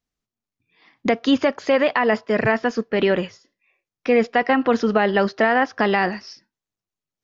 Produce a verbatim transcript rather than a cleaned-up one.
De aquí se accede a las terrazas superiores, que destacan por sus balaustradas caladas.